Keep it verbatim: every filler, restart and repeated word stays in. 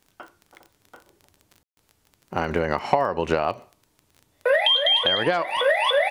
I'm doing a horrible job. There we go.